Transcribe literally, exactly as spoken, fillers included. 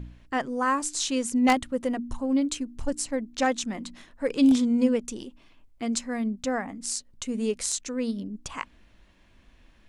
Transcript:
At last she is met with an opponent who puts her judgment, her ingenuity, and her endurance to the extreme test.